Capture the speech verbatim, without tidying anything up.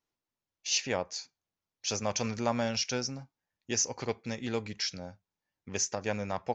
Świat, przeznaczony dla mężczyzn, jest okrutny i logiczny, wystawiany na pokaz